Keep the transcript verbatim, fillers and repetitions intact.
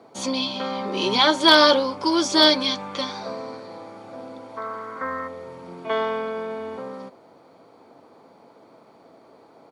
Возьми меня за руку занята.